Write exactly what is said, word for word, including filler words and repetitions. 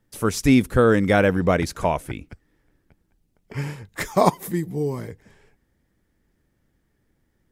for Steve Kerr and got everybody's coffee. Coffee boy.